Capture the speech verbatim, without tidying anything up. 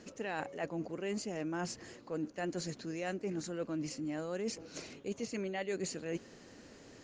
La concurrencia, además, con tantos estudiantes, no solo con diseñadores. Este seminario que se realiza